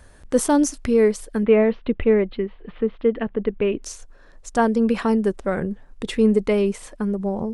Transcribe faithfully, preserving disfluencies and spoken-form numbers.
The sons of peers and the heirs to peerages assisted at the debates, standing behind the throne, between the dais and the wall.